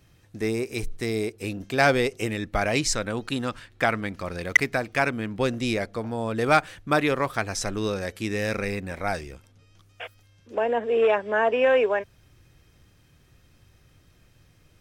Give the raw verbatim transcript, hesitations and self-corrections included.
de este enclave en el paraíso neuquino, Carmen Cordero. ¿Qué tal, Carmen? Buen día, ¿cómo le va? Mario Rojas la saludo de aquí de R N Radio. Buenos días, Mario, y bueno.